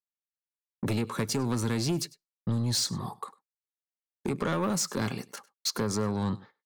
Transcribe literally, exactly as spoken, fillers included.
Глеб хотел возразить, но не смог. «Ты права, Скарлетт», — сказал он.